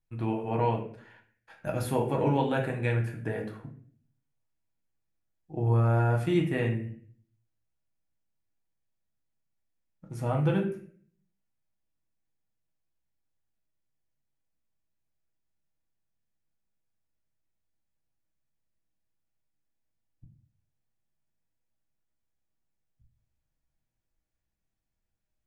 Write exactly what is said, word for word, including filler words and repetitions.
ده حوارات. لا بس هو اوفر اول والله كان جامد في بدايته. وفي إيه تاني؟ ذا هاندرد.